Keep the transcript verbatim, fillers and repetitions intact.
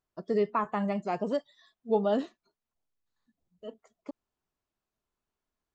呃，对对，霸当这样子吧。可是我们